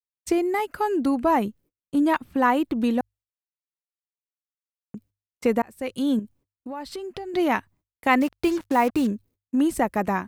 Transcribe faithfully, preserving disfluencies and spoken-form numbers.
ᱪᱮᱱᱱᱟᱭ ᱠᱷᱚᱱ ᱫᱩᱵᱟᱭ ᱤᱧᱟᱹᱜ ᱯᱷᱞᱟᱭᱤᱴ ᱵᱤᱞᱚᱢ ᱪᱮᱫᱟᱜ ᱥᱮ ᱤᱧ ᱳᱣᱟᱥᱤᱝᱴᱚᱱ ᱨᱮᱭᱟᱜ ᱠᱟᱱᱮᱠᱴᱤᱝ ᱯᱷᱞᱟᱭᱤᱴᱤᱧ ᱢᱤᱥ ᱟᱠᱟᱫᱟ ᱾